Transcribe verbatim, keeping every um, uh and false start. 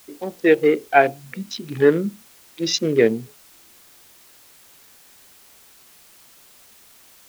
est enterré à Bietigheim-Bissingen.